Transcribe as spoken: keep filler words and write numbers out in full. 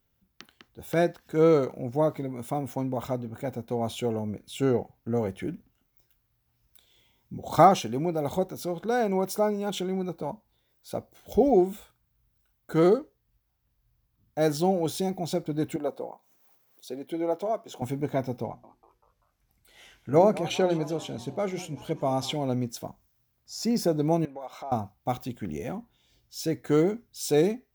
de fait qu'on voit que les femmes font une bracha de Birkat HaTorah sur leur, sur leur étude. Ça prouve que elles ont aussi un concept d'étude de la Torah. C'est l'étude de la Torah, puisqu'on fait Birkat HaTorah. Ce n'est pas juste une préparation à la mitzvah. Si ça demande une bracha particulière, c'est que c'est